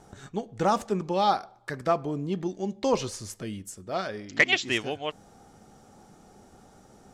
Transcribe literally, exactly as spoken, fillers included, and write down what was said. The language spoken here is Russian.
Ну, драфт эн бэ а, когда бы он ни был, он тоже состоится, да? И, Конечно, и, его можно...